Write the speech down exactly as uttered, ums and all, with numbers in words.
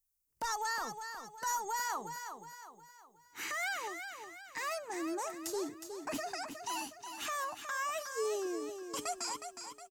Bow wow! Bow wow! Hi! I'm a monkey. How are you?